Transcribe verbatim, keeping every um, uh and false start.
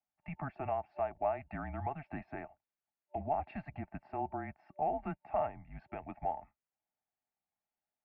fifty percent off site-wide during their Mother's Day sale. A watch is a gift that celebrates all the time you spent with Mom.